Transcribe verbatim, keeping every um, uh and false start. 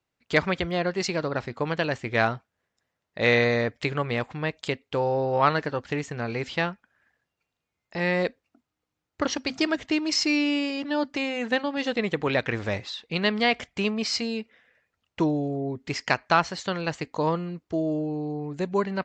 Και έχουμε και μια ερώτηση για το γραφικό με τα ελαστικά. Ε, τι γνώμη έχουμε και το αν αντικατοπτρίζει την αλήθεια. Ε, προσωπική μου εκτίμηση είναι ότι δεν νομίζω ότι είναι και πολύ ακριβές. Είναι μια εκτίμηση του, της κατάστασης των ελαστικών που δεν μπορεί να